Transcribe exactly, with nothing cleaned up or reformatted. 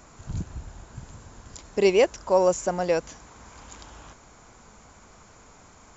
привет кола самолет